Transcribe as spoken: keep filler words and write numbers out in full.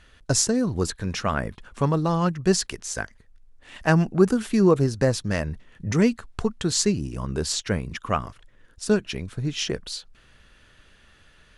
A sail was contrived from a large biscuit sack, and with a few of his best men, Drake put to sea on this strange craft, searching for his ships.